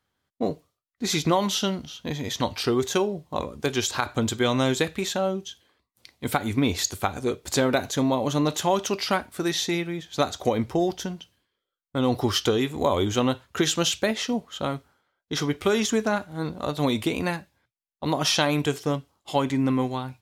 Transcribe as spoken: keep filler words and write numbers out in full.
Well, this is nonsense. It's not true at all. They just happened to be on those episodes. In fact, you've missed the fact that Pterodactyl Mike was on the title track for this series, so that's quite important. And Uncle Steve, well, he was on a Christmas special, so you should be pleased with that, and I don't know what you're getting at. I'm not ashamed of them, hiding them away.